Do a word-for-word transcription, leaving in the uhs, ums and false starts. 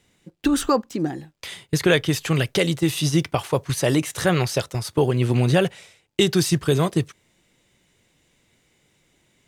tout soit optimal. Est-ce que la question de la qualité physique, parfois poussée à l'extrême dans certains sports au niveau mondial, est aussi présente et